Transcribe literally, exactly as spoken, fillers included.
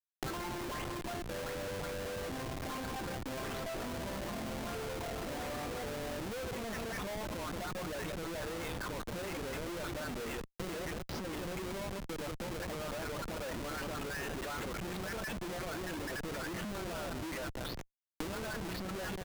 La historia de José Gregorio Hernández. Es el serio de los hombres que van a costar en buenas grandes de barros. Es una clase que llama bien el naturalismo de las vidas. Una de las historias